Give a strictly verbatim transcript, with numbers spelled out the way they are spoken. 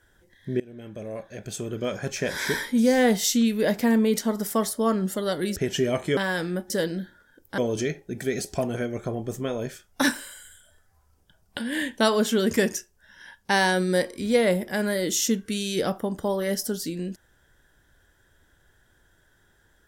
You may remember our episode about Hatshepsut. Yeah, she. I kind of made her the first one for that reason. Patriarchy. Um, and, Apology, the greatest pun I've ever come up with in my life. That was really good. Um, yeah, and it should be up on Polyester Zine.